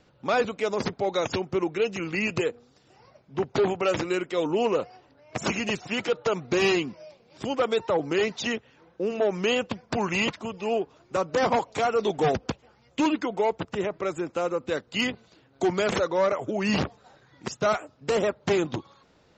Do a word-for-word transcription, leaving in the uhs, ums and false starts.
mais do que a nossa empolgação pelo grande líder do povo brasileiro que é o Lula, significa também, fundamentalmente, um momento político do, da derrocada do golpe. Tudo que o golpe tem representado até aqui começa agora a ruir, está derretendo.